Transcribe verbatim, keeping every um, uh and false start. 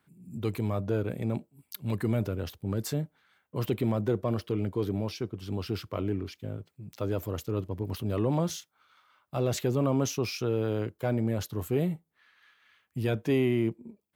ντοκιμαντέρ, είναι mockumentary, ας το πούμε έτσι, ως ντοκιμαντέρ πάνω στο ελληνικό δημόσιο και τους δημοσίους υπαλλήλους και τα διάφορα στερεότυπα που έχουμε στο μυαλό μας, αλλά σχεδόν αμέσως ε, κάνει μια στροφή, γιατί